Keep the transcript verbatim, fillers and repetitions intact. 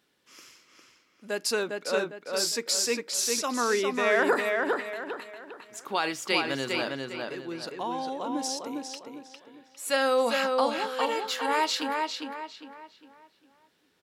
That's a, that's a, a, a succinct summary, summary there. there. It's quite a statement, quite a statement isn't, it? isn't it? It was, it was all, all a mistake. A mistake. So, so, a lot of trashy, trashy, trashy.